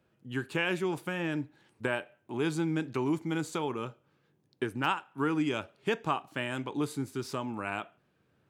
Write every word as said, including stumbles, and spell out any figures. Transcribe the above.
Your casual fan that lives in Duluth, Minnesota is not really a hip-hop fan but listens to some rap.